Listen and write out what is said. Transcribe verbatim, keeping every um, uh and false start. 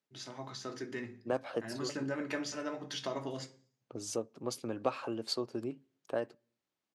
بصراحة كسرت الدنيا. نبحة يعني مسلم صوته. ده من كام سنة ده ما كنتش تعرفه أصلا. بالظبط، مسلم البحة اللي في صوته دي بتاعته.